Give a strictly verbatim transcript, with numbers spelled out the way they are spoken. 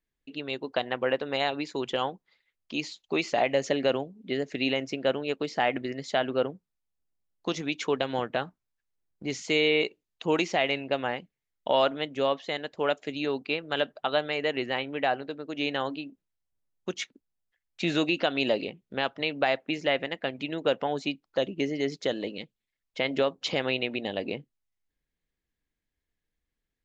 कि मेरे को करना पड़े, तो मैं अभी सोच रहा हूँ कि इस- कोई साइड हसल करूँ, जैसे फ्रीलांसिंग करूँ या कोई साइड बिजनेस चालू करूँ, कुछ भी छोटा मोटा, जिससे थोड़ी साइड इनकम आए। और मैं जॉब से है ना थोड़ा फ्री होके, मतलब अगर मैं इधर रिजाइन भी डालूं तो मेरे को ये ना हो कि कुछ चीज़ों की कमी लगे, मैं अपनी वाइफ लाइफ है ना कंटिन्यू कर पाऊँ उसी तरीके से जैसे चल रही है, चाहे जॉब छह महीने भी ना लगे।